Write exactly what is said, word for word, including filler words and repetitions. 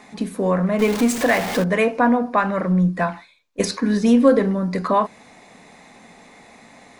multiforme del distretto Drepano-Panormita, esclusivo del Monte Coffee